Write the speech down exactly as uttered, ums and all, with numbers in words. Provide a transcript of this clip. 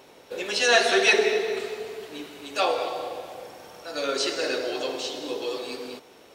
你们现在随便，你你到那个现在的国中，西部的国中，你